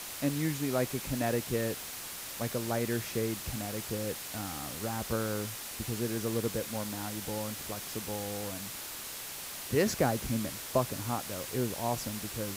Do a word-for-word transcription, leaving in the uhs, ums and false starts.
and usually like a Connecticut, like a lighter shade Connecticut uh, wrapper, because it is a little bit more malleable and flexible. And this guy came in fucking hot though. It was awesome because